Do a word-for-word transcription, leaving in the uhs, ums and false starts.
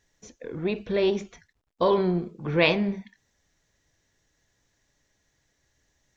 replaced Holmgren